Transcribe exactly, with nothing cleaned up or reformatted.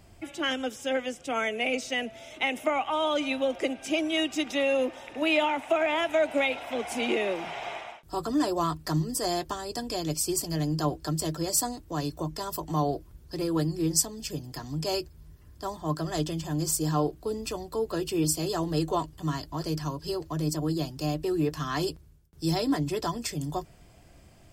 Time of service to our nation, and for all you will continue to do, we are forever grateful to you. 賀錦麗話感謝拜登嘅歷史性嘅領導，感謝佢一生為國家服務，佢哋永遠心存感激。當賀錦麗進場嘅時候，觀眾高舉住寫有美國同埋我哋投票，我哋就會贏嘅標語牌，而喺民主黨全國